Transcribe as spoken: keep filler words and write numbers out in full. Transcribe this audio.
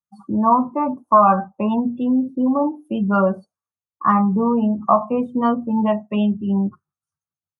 noted for painting human figures and doing occasional finger painting.